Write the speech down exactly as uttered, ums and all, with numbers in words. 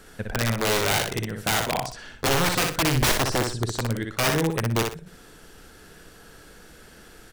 depending on where you're at in your fat loss. But I'm going to start putting emphasis with some of your cardio and with